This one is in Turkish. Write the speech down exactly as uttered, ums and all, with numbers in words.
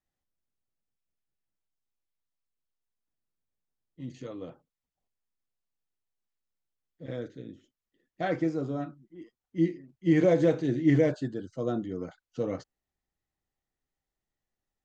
İnşallah. Evet, evet. Herkes o zaman i- ihracat, ihraç ederiz falan diyorlar. Sonra